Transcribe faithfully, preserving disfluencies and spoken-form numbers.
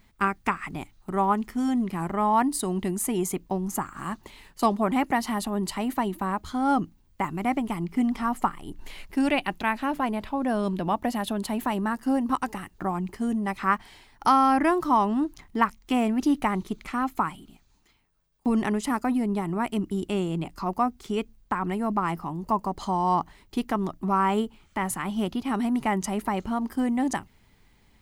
อากาศเนี่ยร้อนขึ้นค่ะร้อนสูงถึงสี่สิบองศาส่งผลให้ประชาชนใช้ไฟฟ้าเพิ่มแต่ไม่ได้เป็นการขึ้นค่าไฟคือเรทอัตราค่าไฟเนี่ยเท่าเดิมแต่ว่าประชาชนใช้ไฟมากขึ้นเพราะอากาศร้อนขึ้นนะคะ เอ่อ เรื่องของหลักเกณฑ์วิธีการคิดค่าไฟเนี่ยคุณอนุชาก็ยืนยันว่า เอ็ม อี เอ เนี่ยเขาก็คิดตามนโยบายของกกพ.ที่กำหนดไว้แต่สาเหตุที่ทำให้มีการใช้ไฟเพิ่มขึ้นเนื่องจาก